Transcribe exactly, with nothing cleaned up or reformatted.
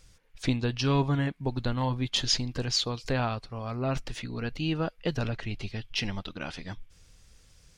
Fin da giovane Bogdanovich si interessò al teatro, all'arte figurativa ed alla critica cinematografica.